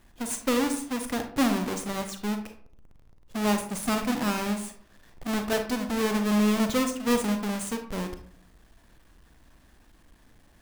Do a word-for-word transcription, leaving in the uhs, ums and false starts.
His face has got thin this last week. He has the sunken eyes, the neglected beard of a man just risen from a sick bed.